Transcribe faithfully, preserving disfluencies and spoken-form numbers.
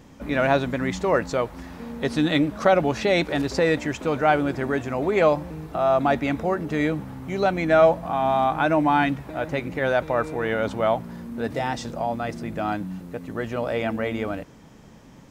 You know, it hasn't been restored. So it's in incredible shape, and to say that you're still driving with the original wheel uh, might be important to you. You let me know. Uh, I don't mind uh, taking care of that part for you as well. The dash is all nicely done. Got the original A M radio in it.